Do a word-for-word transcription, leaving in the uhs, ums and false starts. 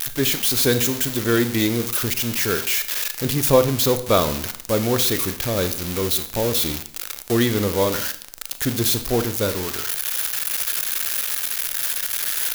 bishops essential to the very being of the Christian Church, and he thought himself bound, by more sacred ties than those of policy, or even of honor, to the support of that order.